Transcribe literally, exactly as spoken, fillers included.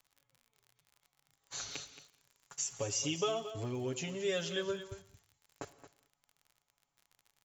Спасибо, вы очень вежливы.